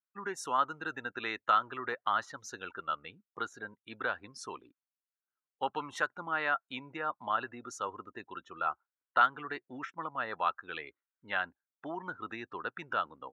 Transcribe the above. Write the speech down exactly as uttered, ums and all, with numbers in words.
നിങ്ങളുടെ സ്വാതന്ത്ര്യദിനത്തിലെ താങ്കളുടെ ആശംസകൾക്ക് നന്ദി. പ്രസിഡന്റ് ഇബ്രാഹിം സോലി. ഒപ്പം ശക്തമായ ഇന്ത്യ മാലദ്വീപ് സൗഹൃദത്തെക്കുറിച്ചുള്ള താങ്കളുടെ ഊഷ്മളമായ വാക്കുകളെ ഞാൻ പൂർണ്ണ ഹൃദയത്തോടെ പിന്താങ്ങുന്നു.